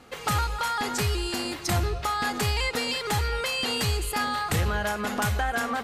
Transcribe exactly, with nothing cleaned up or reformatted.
पापा जी चंपा देवी मम्मी सा राम पाता राम